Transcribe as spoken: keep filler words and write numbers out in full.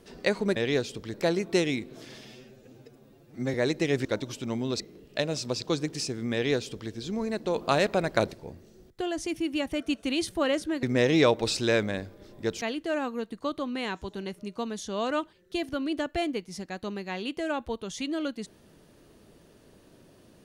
Έχουμε εταιρεία στο πλαίσιο. Καλύτερη, μεγαλύτερη κατοίκους του νομού. Ένας βασικός δείκτης ευημερίας του πληθυσμού είναι το ΑΕΠ ανακάτοικο. Το Λασίθι διαθέτει τρεις φορές μεγαλύτερη ευημερία, όπως λέμε, για τους καλύτερο αγροτικό τομέα από τον εθνικό μεσοόρο και εβδομήντα πέντε τοις εκατό μεγαλύτερο από το σύνολο της